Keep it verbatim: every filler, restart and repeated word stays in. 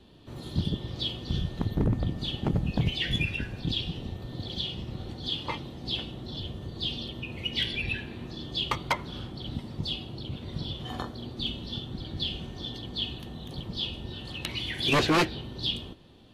This way?